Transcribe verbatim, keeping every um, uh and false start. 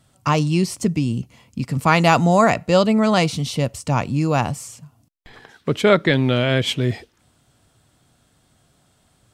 I used to be. You can find out more at building relationships dot U S. Well, Chuck and uh, Ashley,